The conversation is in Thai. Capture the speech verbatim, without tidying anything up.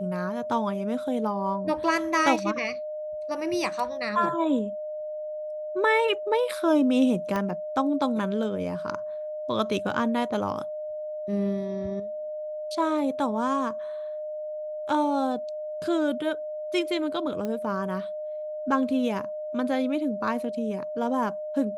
นะ แต่ตองอะยังไม่เคยลอง นกลั่นได้แต่วใช่่า ไหม? เราไม่มีอยากเข้าห้องน้ใชำเหรอ? ่ ไม่ ไม่เคยมีเหตุการณ์แบบต้องตรงนั้นเลยอะค่ะ ปกติก็อั้นได้ตลอด อืม ใช่ แต่ว่า เอ่อ คือด้วย จริง ๆ มันก็เหมือนรถไฟฟ้านะ บางทีอะมันจะยังไม่ถึงป้ายสักทีอะ แล้วแบบถึง